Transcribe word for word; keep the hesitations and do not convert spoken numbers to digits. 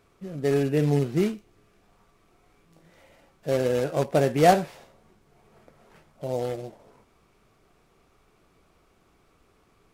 del Rimouski, eh, o Prebiars, o